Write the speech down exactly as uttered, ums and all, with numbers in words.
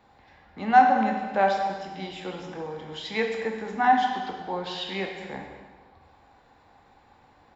Не надо мне татарскую, тебе еще раз говорю. Шведская, ты знаешь, что такое Швеция?